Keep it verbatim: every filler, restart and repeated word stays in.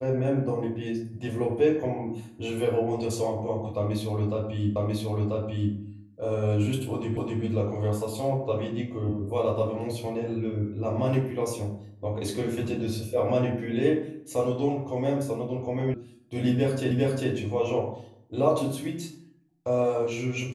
même dans les pays développés, comme je vais rebondir sur un point que tu as mis sur le tapis, t'as mis sur le tapis euh, juste au début, au début de la conversation, tu avais dit que voilà, tu avais mentionné le, la manipulation. Donc, est-ce que le fait est de se faire manipuler, ça nous donne quand même, ça nous donne quand même de liberté, liberté, tu vois, genre, là, tout de suite, euh, je, je